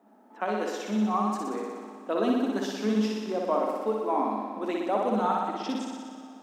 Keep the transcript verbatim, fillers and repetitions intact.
Tie the string onto it. The length of the string should be about a foot long. With a double knot, it should